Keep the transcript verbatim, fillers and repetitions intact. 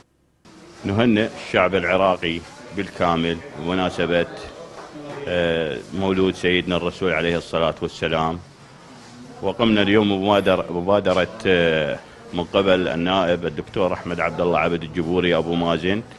نهنئ الشعب العراقي بالكامل بمناسبة مولود سيدنا الرسول عليه الصلاة والسلام. وقمنا اليوم بمبادرة من قبل النائب الدكتور أحمد عبد الله عبد الجبوري أبو مازن